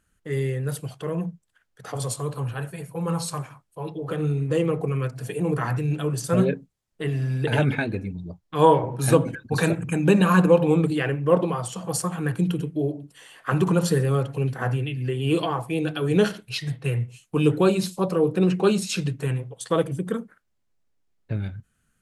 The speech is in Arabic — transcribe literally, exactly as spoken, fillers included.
إيه، ناس محترمه، بتحافظ على صلاتها ومش عارف ايه، فهم ناس صالحه، فهم وكان دايما كنا متفقين ومتعهدين من اول السنه. هي ال اهم ال حاجه دي والله. اه اهم بالظبط، حاجه وكان الصحبه. كان بينا عهد برضه مهم يعني برضه مع الصحبه الصالحه، انك انتوا تبقوا عندكم نفس الاهتمامات، تكونوا متعادين، اللي يقع فينا او ينخ يشد التاني، واللي كويس فتره والتاني مش كويس يشد التاني. واصله لك الفكره؟ تمام.